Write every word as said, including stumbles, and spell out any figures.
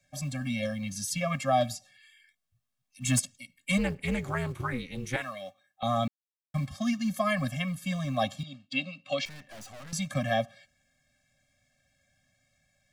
some dirty air. He needs to see how it drives just in a, in a Grand Prix in general. Um, completely fine with him feeling like he didn't push it as hard as he could have.